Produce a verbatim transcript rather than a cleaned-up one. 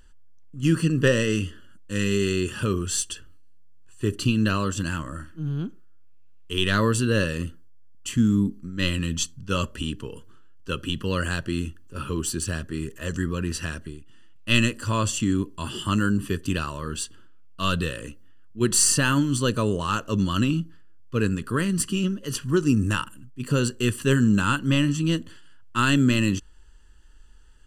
You can pay a host fifteen dollars an hour, mm-hmm. eight hours a day to manage the people. The people are happy. The host is happy. Everybody's happy. And it costs you one hundred fifty dollars a day, which sounds like a lot of money, but in the grand scheme, it's really not. Because if they're not managing it, I'm managing.